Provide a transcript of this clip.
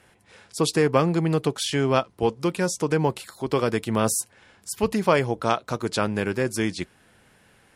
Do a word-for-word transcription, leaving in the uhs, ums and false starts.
そして番組の特集はポッドキャストでも聞くことができます。 Spotify ほか各チャンネルで随時